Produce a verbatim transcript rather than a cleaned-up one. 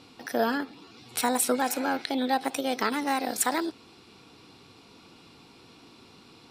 साला सुबह सुबह उठ के नूरापति के गाना गा रहे हो, शर्म